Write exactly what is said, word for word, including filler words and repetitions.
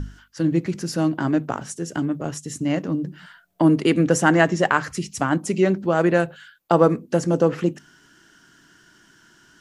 sondern wirklich zu sagen, einmal passt es, einmal passt es nicht. Und, und eben, da sind ja auch diese achtzig zwanzig irgendwo auch wieder, aber dass man da vielleicht